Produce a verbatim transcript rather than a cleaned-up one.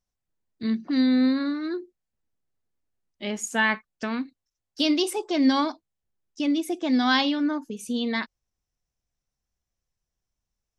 Ujú, exacto. ¿Quién dice que no? ¿Quién dice que no hay una oficina?